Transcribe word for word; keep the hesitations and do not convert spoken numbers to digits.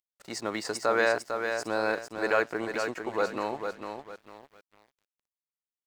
v té nové sestavě jsme vydali první písničku v lednu.